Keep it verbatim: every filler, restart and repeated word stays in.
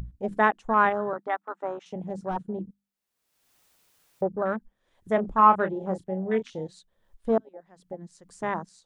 If that trial or deprivation has left me nobler, then poverty has been riches, failure has been a success.